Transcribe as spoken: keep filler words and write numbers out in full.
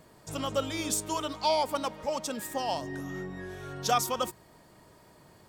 of the leaves stood in awe of an approaching fog, just for the